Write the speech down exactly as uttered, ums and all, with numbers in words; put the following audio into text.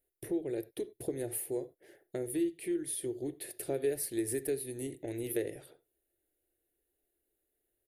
Pour la toute première fois, un véhicule sur route traverse les États-Unis en hiver.